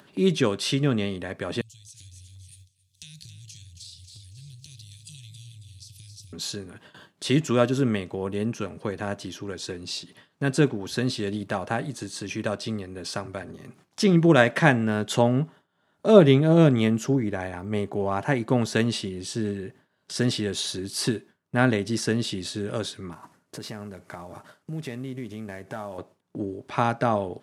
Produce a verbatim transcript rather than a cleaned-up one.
一九七六年以来表现最差的一年。大家可能会觉得很奇怪，那么到底二零二二年是发生什么事呢？其实主要就是美国联准会它急速的升息，那这股升息的力道它一直持续到今年的上半年。进一步来看呢，从二零二二年初以来啊，美国啊它一共升息是升息了十次，那累计升息是二十码，这相当的高啊。目前利率已经来到 百分之五 到